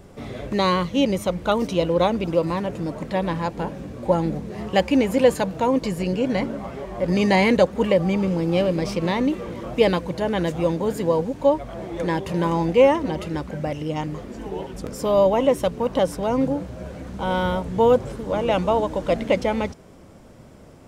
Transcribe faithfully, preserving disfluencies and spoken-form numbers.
Na hii ni sub county ya Lurambi, ndio maana tumekutana hapa kwangu. Lakini zile sub county zingine ninaenda kule mimi mwenyewe mashinani, pia nakutana na viongozi wa huko na tunaongea na tunakubaliana. So wale supporters wangu uh, both wale ambao wako katika chama